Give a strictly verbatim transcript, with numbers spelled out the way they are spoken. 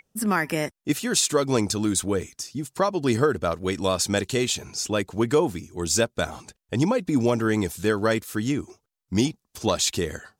Market. If you're struggling to lose weight, you've probably heard about weight loss medications like Wegovy or Zepbound, and you might be wondering if they're right for you. Meet PlushCare,